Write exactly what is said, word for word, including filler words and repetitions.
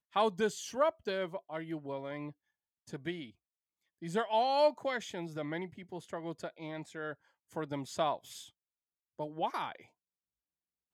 How disruptive are you willing to be? These are all questions that many people struggle to answer for themselves. But why?